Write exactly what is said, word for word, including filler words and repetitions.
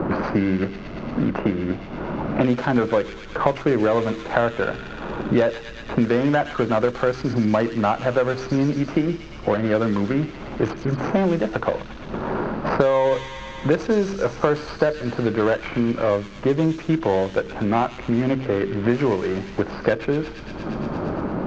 C, E T, any kind of like culturally relevant character, yet conveying that to another person who might not have ever seen E T or any other movie is insanely difficult. So this is a first step into the direction of giving people that cannot communicate visually with sketches